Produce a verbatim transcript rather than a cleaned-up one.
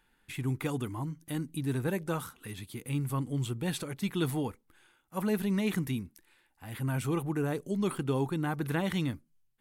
is Jeroen Kelderman en iedere werkdag lees ik je een van onze beste artikelen voor. Aflevering negentien. Eigenaar zorgboerderij ondergedoken na bedreigingen.